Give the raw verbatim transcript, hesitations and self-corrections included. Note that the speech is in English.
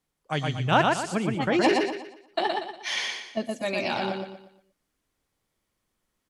Are you, are you nuts? nuts? What are you, crazy? That's funny. Um,